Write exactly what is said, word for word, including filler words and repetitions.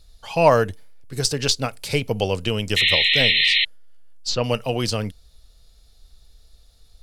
hard because they're just not capable of doing difficult things. Someone always on